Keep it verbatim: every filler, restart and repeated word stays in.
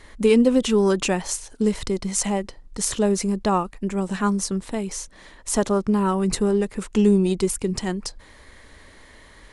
The individual addressed lifted his head, disclosing a dark and rather handsome face, settled now into a look of gloomy discontent.